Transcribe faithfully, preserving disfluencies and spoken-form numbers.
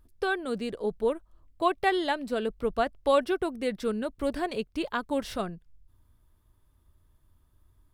উত্তর নদীর ওপর কোর্টাল্লাম জলপ্রপাত পর্যটকদের জন্য প্রধান একটি আকর্ষণ।